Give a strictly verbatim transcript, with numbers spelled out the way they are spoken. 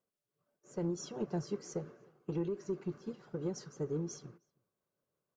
Sa mission est un succès et le l'exécutif revient sur sa démission.